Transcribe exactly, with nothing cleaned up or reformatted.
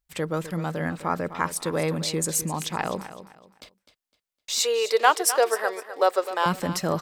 after both her mother and father passed away when she was a small child. She did not discover her love of math until